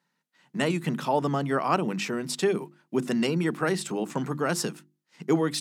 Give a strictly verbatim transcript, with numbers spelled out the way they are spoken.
Now you can call them on your auto insurance too with the Name Your Price tool from Progressive. It works